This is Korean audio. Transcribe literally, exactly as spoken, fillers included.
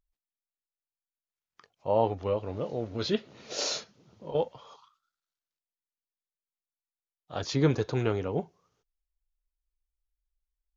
아, 그 뭐야, 그러면? 어, 뭐지? 어, 아, 지금 대통령이라고?